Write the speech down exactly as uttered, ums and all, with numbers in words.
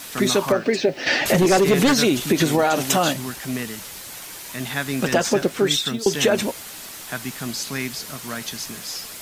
precept by precept, and you got to get busy because we're out of time. You were committed, and having but that's what the first seal of judgment have become slaves of righteousness.